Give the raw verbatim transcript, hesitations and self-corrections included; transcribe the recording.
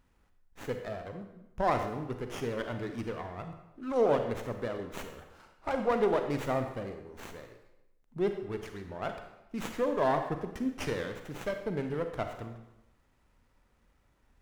said Adam, pausing with the chair under either arm. "Lord, Mister Bellew, sir, I wonder what Miss Anthea will say." With which remark, he strode off with the two chairs to set them in their accustomed